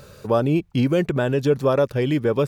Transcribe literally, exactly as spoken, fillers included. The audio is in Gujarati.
ઇવેન્ટ મેનેજર દ્વારા થયેલી વ્યવસ્થિત